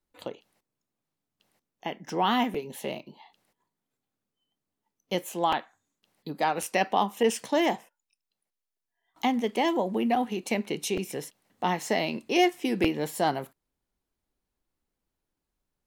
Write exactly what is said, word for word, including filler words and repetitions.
at driving thing. It's like, you got to step off this cliff. And the devil, we know he tempted Jesus by saying, if you be the Son of God,